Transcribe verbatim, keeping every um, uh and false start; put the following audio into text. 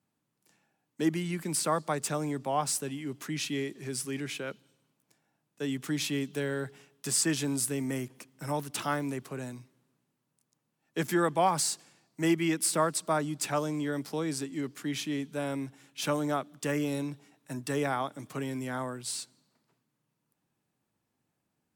Maybe you can start by telling your boss that you appreciate his leadership, that you appreciate their decisions they make and all the time they put in. If you're a boss, maybe it starts by you telling your employees that you appreciate them showing up day in and day out and putting in the hours.